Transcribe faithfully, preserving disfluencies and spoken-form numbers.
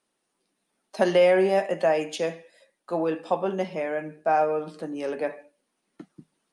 Tá léirithe i dtaighde go bhfuil pobal na hÉireann bamhall do níollaga.